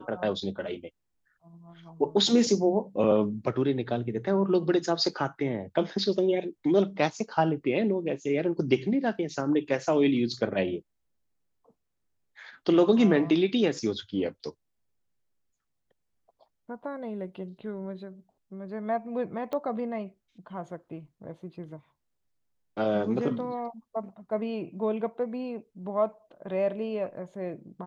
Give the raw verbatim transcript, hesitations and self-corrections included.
रखा है उसने कढ़ाई में, और उसमें से वो भटूरे निकाल के देता है और लोग बड़े चाव से खाते हैं। कब मैं सोचता हूँ यार मतलब कैसे खा लेते हैं लोग ऐसे, यार उनको दिख नहीं रहा कि सामने कैसा ऑयल यूज कर रहा है ये। तो लोगों की मेंटेलिटी ऐसी हो चुकी है अब तो। पता नहीं लेकिन क्यों, मुझे मुझे मैं मैं तो कभी नहीं खा सकती वैसी चीजें। मुझे मतलब तो कब, कभी गोलगप्पे भी बहुत रेयरली ऐसे